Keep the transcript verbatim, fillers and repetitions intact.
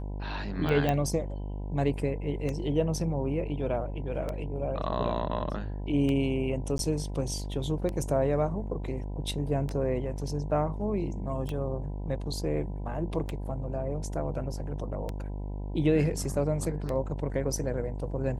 Ay, Y ella man. no se, marica, e- e- ella no se movía y lloraba, y lloraba, y lloraba, y lloraba. Ay, Y entonces, pues yo supe que estaba ahí abajo porque escuché el llanto de ella. Entonces bajo y no, yo me puse mal porque cuando la veo estaba botando sangre por la boca. Y yo dije, si está botando sangre por la boca, porque algo se le reventó por dentro.